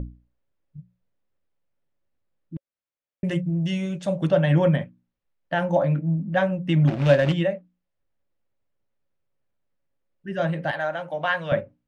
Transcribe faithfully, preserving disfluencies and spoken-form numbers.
Định đi trong cuối tuần này luôn này, đang gọi đang tìm đủ người là đi đấy. Bây giờ hiện tại là đang có ba người.